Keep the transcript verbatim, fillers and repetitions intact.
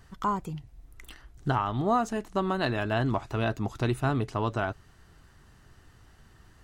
قادم. نعم، وسيتضمن الإعلان محتويات مختلفة مثل وضع